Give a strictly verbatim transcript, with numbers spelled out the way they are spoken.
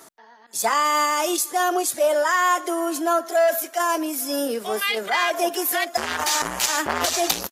Já estamos pelados, não trouxe camisinha. Você vai ter que sentar.